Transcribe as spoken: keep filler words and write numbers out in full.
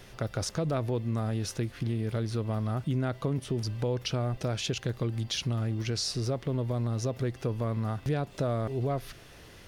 Taka kaskada wodna jest w tej chwili realizowana i na końcu zbocza ta ścieżka ekologiczna już jest zaplanowana, zaprojektowana, wiata, ławki.